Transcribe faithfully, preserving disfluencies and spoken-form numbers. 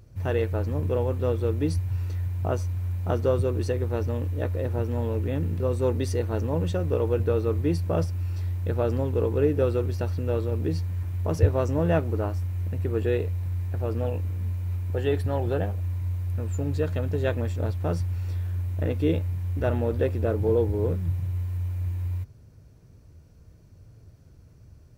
تر اف از نول برابر دو هزار و بیست از از دو هزار و بیست یک اف از نول یک اف از نول بگیریم دو هزار و بیست اف از نول میشه برابر دو هزار و بیست. پس اف از نول برابر دو هزار و بیست تقسیم دو هزار و بیست. پس اف از نول یک بوده است. یعنی که به جای اف از نول به جای x نول گذاریم فونکسیا قیمتش یک میشه است. پس یعنی که در معادله که در بالا بود